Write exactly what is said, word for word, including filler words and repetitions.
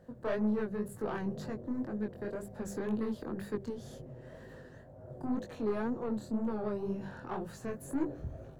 Bei mir willst du einchecken, damit wir das persönlich und für dich gut klären und neu aufsetzen.